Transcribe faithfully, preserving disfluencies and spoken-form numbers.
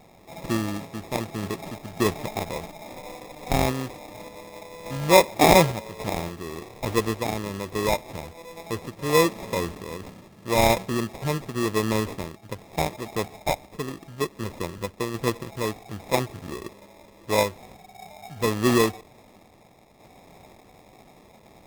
to do something that you could give to others. And what I have to try and do as a designer and a director is to create spaces where the intensity of emotion, the fact that there's absolute witnessing the thing taking place in front of you, was the real